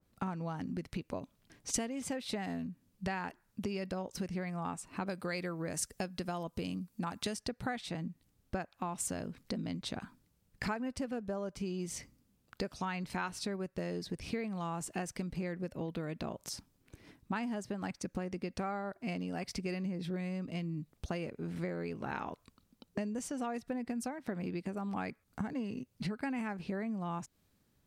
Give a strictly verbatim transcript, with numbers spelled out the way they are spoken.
one-on-one with people. Studies have shown that the adults with hearing loss have a greater risk of developing not just depression, but also dementia. Cognitive abilities decline faster with those with hearing loss as compared with older adults. My husband likes to play the guitar, and he likes to get in his room and play it very loud. And this has always been a concern for me because I'm like, honey, you're going to have hearing loss.